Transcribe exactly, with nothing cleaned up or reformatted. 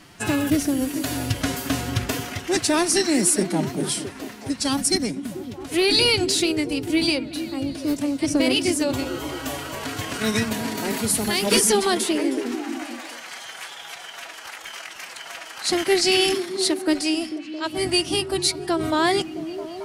Thank you so much. मैं chance ही नहीं इससे काम कुछ चांस ही नहीं। Brilliant, Srinidhi, brilliant. Thank you, thank you so much. Very deserving. Thank you so much. Thank you so much, Srinidhi. Shankar ji, शफकत जी, आपने देखी कुछ कमाल